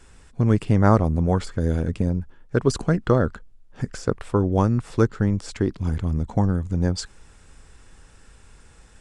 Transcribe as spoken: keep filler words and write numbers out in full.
When we came out on the Morskaya again, it was quite dark, except for one flickering streetlight on the corner of the Nevsky.